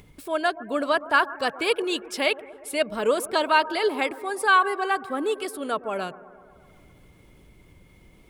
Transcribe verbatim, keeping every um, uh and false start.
फोनक गुणवत्ता कतेक नीक छैक से भरोस करबाक लेल हेडफोनसँ आबयवला ध्वनिकेँ सुनय पड़त।